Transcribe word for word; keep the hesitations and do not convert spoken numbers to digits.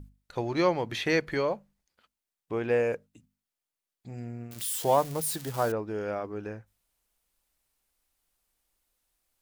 Kavuruyor mu? Bir şey yapıyor. Böyle hmm, soğan nasıl bir hal alıyor ya böyle?